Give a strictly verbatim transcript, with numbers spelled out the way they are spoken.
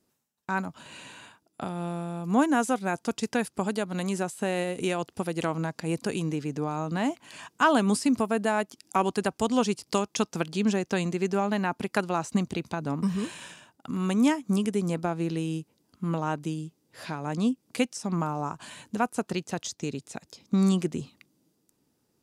Áno. Uh, môj názor na to, či to je v pohode, alebo není, zase je odpoveď rovnaká. Je to individuálne, ale musím povedať, alebo teda podložiť to, čo tvrdím, že je to individuálne, napríklad vlastným prípadom. Uh-huh. Mňa nikdy nebavili mladí chalani, keď som mala dvadsať, tridsať, štyridsať. Nikdy.